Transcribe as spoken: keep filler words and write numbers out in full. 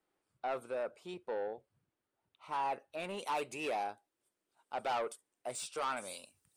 of the people had any idea about astronomy.